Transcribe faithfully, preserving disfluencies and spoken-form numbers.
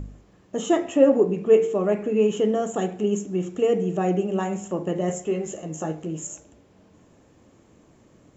A shared trail would be great for recreational cyclists with clear dividing lines for pedestrians and cyclists